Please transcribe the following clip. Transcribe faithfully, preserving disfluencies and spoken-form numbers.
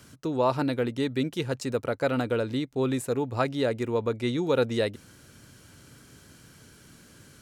ಮತ್ತು ವಾಹನಗಳಿಗೆ ಬೆಂಕಿ ಹಚ್ಚಿದ ಪ್ರಕರಣಗಳಲ್ಲಿ ಪೊಲೀಸರು ಭಾಗಿಯಾಗಿರುವ ಬಗ್ಗೆಯೂ ವರದಿಯಾಗಿದೆ.